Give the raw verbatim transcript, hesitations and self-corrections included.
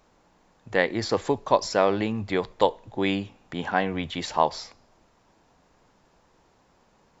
There IS A Food Court Selling Deodeok Gui behind Reggie's House